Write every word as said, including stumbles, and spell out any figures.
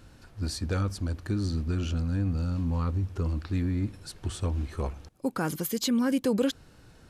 да си дават сметка за задържане на млади, талантливи, способни хора. Оказва се, че младите обръщат